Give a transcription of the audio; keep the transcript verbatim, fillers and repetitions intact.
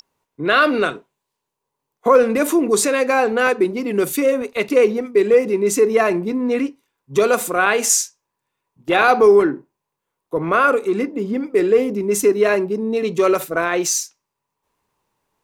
namnal hol ndefungu Sénégal naaɓe njiɗi no feewi ete yimɓe leydi Nigeria ginniri jollof rice jaabawol ko maaro e liɗɗi yimɓe leydi Nigeria ginniri jollof rice